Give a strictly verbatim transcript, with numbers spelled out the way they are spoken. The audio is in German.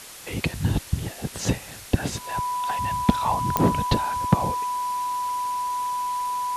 Eugen hat mir erzählt, dass er einen Braunkohletagebau